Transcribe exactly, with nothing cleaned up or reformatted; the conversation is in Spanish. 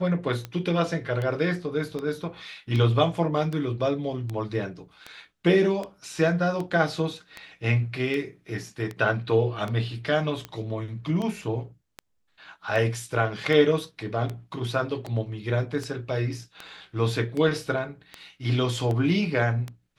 bueno, pues tú te vas a encargar de esto, de esto, de esto, y los van formando y los van mol- moldeando. Pero se han dado casos en que este, tanto a mexicanos como incluso a extranjeros que van cruzando como migrantes el país, los secuestran y los obligan